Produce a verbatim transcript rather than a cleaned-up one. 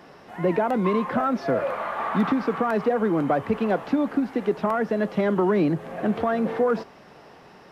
They got a mini concert. U two surprised everyone by picking up two acoustic guitars and a tambourine and playing four